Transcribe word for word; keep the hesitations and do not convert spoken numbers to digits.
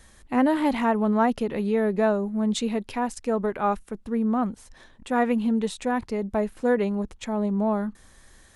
Anna had had one like it a year ago when she had cast Gilbert off for three months, driving him distracted by flirting with Charlie Moore.